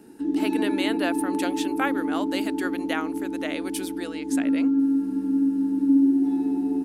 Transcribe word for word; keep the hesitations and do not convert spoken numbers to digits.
Peg and Amanda from Junction Fiber Mill, they had driven down for the day, which was really exciting.